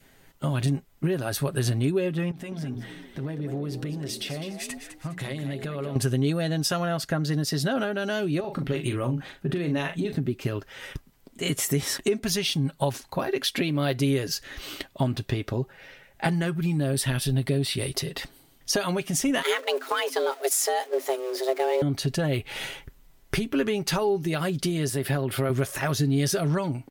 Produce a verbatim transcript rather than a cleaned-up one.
Oh, I didn't realise, what, there's a new way of doing things and the way we've always been has changed? Okay, and they go along to the new way, and then someone else comes in and says, no, no, no, no, you're completely wrong. For doing that, you can be killed. It's this imposition of quite extreme ideas onto people, and nobody knows how to negotiate it. So, and we can see that happening quite a lot with certain things that are going on today. People are being told the ideas they've held for over a thousand years are wrong.